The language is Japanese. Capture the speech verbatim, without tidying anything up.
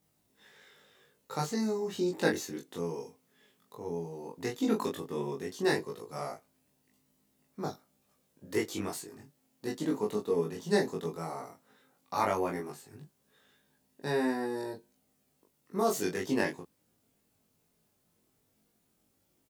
風邪をひいたりすると、こうできることとできないことがまあできますよね。できることとできないことが現れますよね。えー、まずできないこと